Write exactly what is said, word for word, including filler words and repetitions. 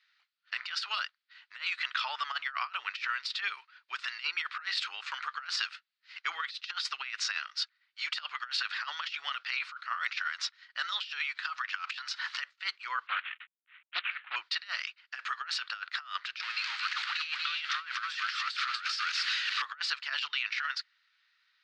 And guess what? Now you can call them on your auto insurance too, with the Name Your Price tool from Progressive. It works just the way it sounds. You tell Progressive how much you want to pay for car insurance, and they'll show you coverage options that fit your budget. Get your quote today at Progressive dot com to join the over twenty-eight million drivers who trust Progressive. Progressive Casualty Insurance.